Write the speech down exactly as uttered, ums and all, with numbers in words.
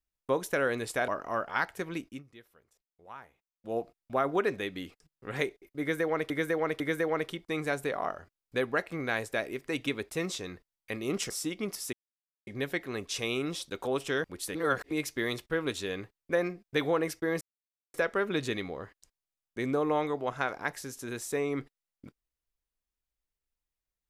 folks that are in the stat are, are actively indifferent. Why? Well, why wouldn't they be, right? Because they want to, because they want to, because they want to keep things as they are. They recognize that if they give attention and interest, seeking to significantly change the culture which they experience privilege in, then they won't experience that privilege anymore. They no longer will have access to the same